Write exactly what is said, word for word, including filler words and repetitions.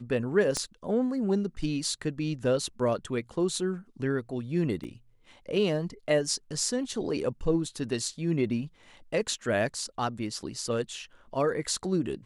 been risked only when the piece could be thus brought to a closer lyrical unity, and, as essentially opposed to this unity, extracts, obviously such, are excluded.